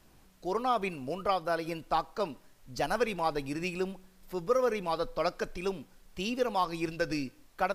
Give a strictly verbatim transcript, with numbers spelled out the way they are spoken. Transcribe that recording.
கொரோனாவின் மூன்றாவது அலையின் தாக்கம் ஜனவரி மாத இறுதியிலும் பிப்ரவரி மாத தொடக்கத்திலும் தீவிரமாக இருந்தது.